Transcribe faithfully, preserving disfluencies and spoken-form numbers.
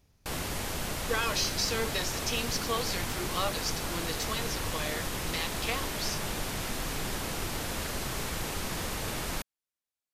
Roush served as the team's closer through August when the Twins acquired Matt Capps.